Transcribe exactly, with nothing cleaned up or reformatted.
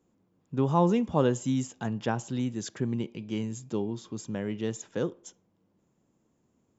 do housing policies unjustly discriminate against those whose marriages failed